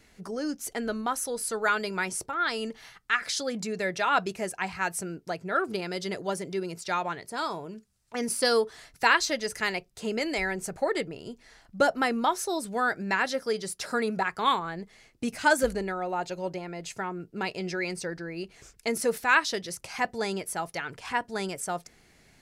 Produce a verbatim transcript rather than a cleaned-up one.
glutes and the muscles surrounding my spine actually do their job because I had some like nerve damage and it wasn't doing its job on its own. And so fascia just kind of came in there and supported me, but my muscles weren't magically just turning back on because of the neurological damage from my injury and surgery. And so fascia just kept laying itself down, kept laying itself down.